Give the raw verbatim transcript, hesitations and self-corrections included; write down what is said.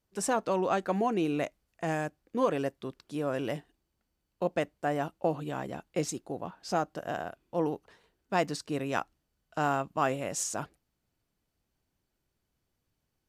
Sä oot ollut aika monille ää, nuorille tutkijoille opettaja, ohjaaja, esikuva. Sä oot ää, ollut väitöskirjavaiheessa